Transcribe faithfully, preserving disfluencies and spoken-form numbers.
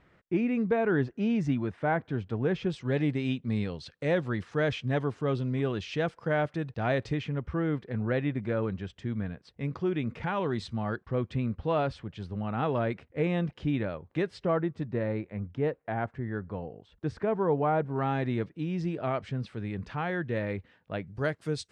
Eating better is easy with Factor's delicious, ready-to-eat meals. Every fresh, never-frozen meal is chef-crafted, dietitian-approved, and ready to go in just two minutes, including Calorie Smart, Protein Plus, which is the one I like, and Keto. Get started today and get after your goals. Discover a wide variety of easy options for the entire day, like breakfast,